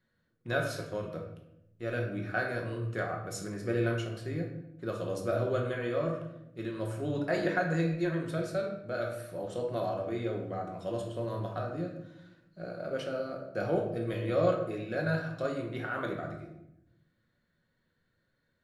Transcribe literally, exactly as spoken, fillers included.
نفس الحوار ده. يا لهوي حاجة ممتعة، بس بالنسبة لي لام شمسية كده خلاص بقى هو المعيار اللي المفروض أي حد هيجي يعمل مسلسل بقى في أوساطنا العربية، وبعد ما خلاص وصلنا للمرحلة ديت، آه، يا باشا ده هو المعيار اللي أنا هقيم بيه عملي بعد كده.